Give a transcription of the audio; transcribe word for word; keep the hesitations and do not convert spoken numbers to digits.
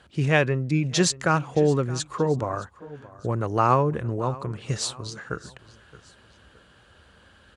He had indeed just got hold of his crowbar when a loud and welcome hiss was heard.